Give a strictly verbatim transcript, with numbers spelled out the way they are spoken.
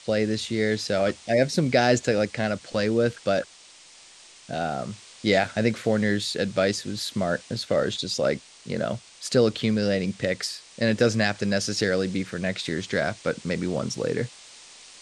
play this year, so I, I have some guys to like kind of play with, but um, yeah, I think Fournier's advice was smart as far as just like, you know, still accumulating picks, and it doesn't have to necessarily be for next year's draft, but maybe ones later.